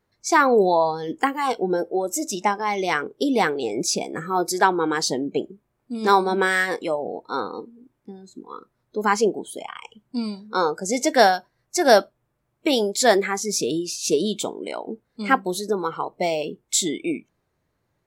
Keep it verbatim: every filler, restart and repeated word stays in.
像我大概我们我自己大概两一两年前，然后知道妈妈生病，嗯，然后我妈妈有嗯那个什么、啊、多发性骨髓癌，嗯嗯，可是这个这个病症它是血液血液肿瘤，嗯，它不是这么好被治愈。